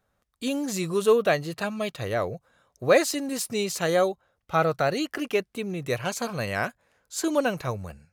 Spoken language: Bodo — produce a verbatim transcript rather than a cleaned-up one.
इं जिगुजौ दाइनजिथाम मायथाइयाव वेस्ट इन्डिजनि सायाव भारतारि क्रिकेट टीमनि देरहासारनाया सोमोनांथावमोन!